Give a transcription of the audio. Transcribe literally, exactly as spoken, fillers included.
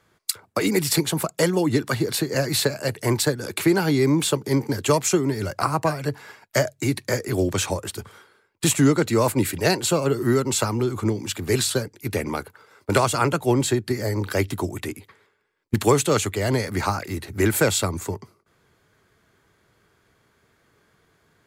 Og en af de ting, som for alvor hjælper hertil, er især, at antallet af kvinder herhjemme, som enten er jobsøgende eller i arbejde, er et af Europas højeste. Det styrker de offentlige finanser, og det øger den samlede økonomiske velstand i Danmark. Men der er også andre grunde til, at det er en rigtig god idé. Vi bryster os jo gerne af, at vi har et velfærdssamfund.